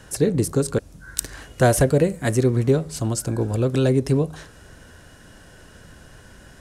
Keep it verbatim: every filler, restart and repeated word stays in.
से डिस्कस कर। तो आशा करे आज वीडियो समस्त को भल लगी।